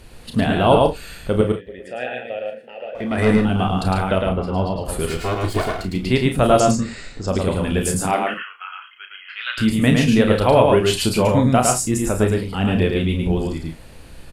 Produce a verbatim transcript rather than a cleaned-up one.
nicht mehr erlaubt. Da wird die Polizei einladen, aber immerhin einmal am Tag darf man das Haus auch für sportliche Aktivitäten verlassen. Das habe ich auch in den letzten Tagen die menschenleere Tower Bridge zu joggen. Das ist tatsächlich eine der wenigen positiven